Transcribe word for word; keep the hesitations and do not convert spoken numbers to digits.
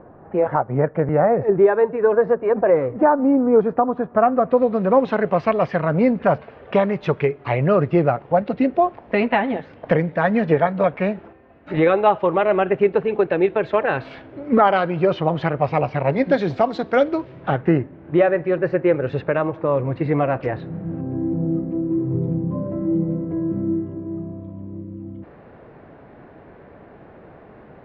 Tío. Javier, ¿qué día es? El día veintidós de septiembre. Ya mismo os estamos esperando a todos, donde vamos a repasar las herramientas que han hecho que Aenor lleva, ¿cuánto tiempo? treinta años. ¿treinta años llegando a qué? Llegando a formar a más de ciento cincuenta mil personas. Maravilloso, vamos a repasar las herramientas y os estamos esperando a ti. Día veintidós de septiembre, os esperamos todos. Muchísimas gracias.